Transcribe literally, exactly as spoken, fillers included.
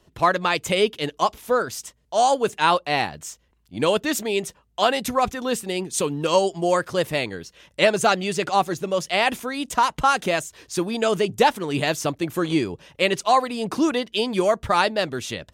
Part of my take and up first, all without ads. You know what this means? Uninterrupted listening, so no more cliffhangers. Amazon Music offers the most ad-free top podcasts, so we know they definitely have something for you. And it's already included in your Prime membership.